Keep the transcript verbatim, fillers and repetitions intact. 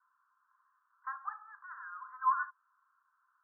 And what do you do in order